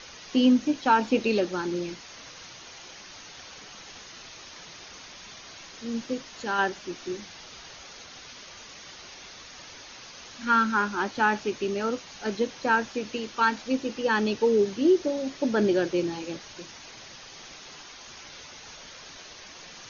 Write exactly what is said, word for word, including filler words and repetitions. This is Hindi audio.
तीन से चार सीटी लगवानी है, तीन से चार सीटी। हाँ हाँ हाँ चार सीटी में, और जब चार सीटी पांचवी सीटी आने को होगी तो उसको बंद कर देना है गैस को।